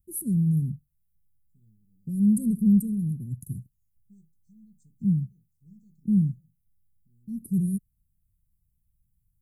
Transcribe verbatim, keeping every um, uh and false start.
할 수 있는 완전히 공존하는 것 같아. 응. 응. 아, 그래?